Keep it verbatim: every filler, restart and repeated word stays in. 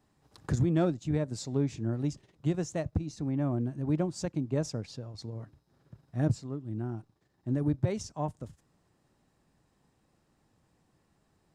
because we know that you have the solution, or at least give us that peace so we know, and that we don't second guess ourselves, Lord. Absolutely not. And that we base off the